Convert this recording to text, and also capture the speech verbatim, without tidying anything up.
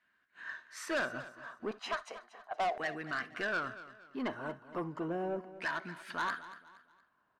So, we chatted about where we might go. You know, a bungalow, garden flat.